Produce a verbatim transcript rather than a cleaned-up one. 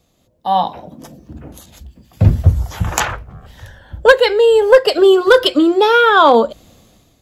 all. Look at me, look at me, look at me now.